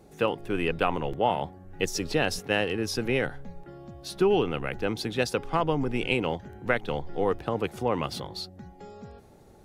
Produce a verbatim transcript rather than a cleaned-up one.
felt through the abdominal wall, it suggests that it is severe. Stool in the rectum suggests a problem with the anal, rectal, or pelvic floor muscles.